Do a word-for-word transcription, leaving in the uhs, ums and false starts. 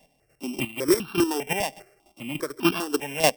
الجميل في الموضوع ان انت بتقول انا بدنيات،